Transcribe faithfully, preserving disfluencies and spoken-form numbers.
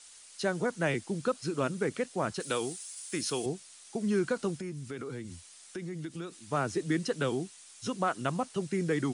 Trang web này cung cấp dự đoán về kết quả trận đấu, tỷ số, cũng như các thông tin về đội hình, tình hình lực lượng và diễn biến trận đấu, giúp bạn nắm bắt thông tin đầy đủ.